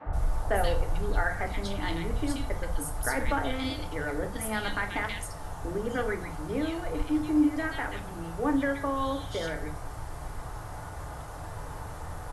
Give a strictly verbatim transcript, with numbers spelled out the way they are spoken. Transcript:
So if you are catching me on YouTube, hit the subscribe button. If you're listening on the podcast, leave a review if you can do that. That would be wonderful. Share it.